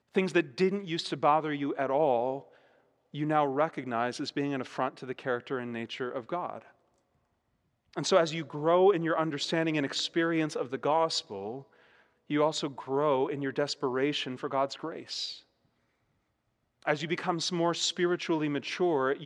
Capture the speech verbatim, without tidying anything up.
Things that didn't used to bother you at all, you now recognize as being an affront to the character and nature of God. And so as you grow in your understanding and experience of the gospel, you also grow in your desperation for God's grace. As you become more spiritually mature,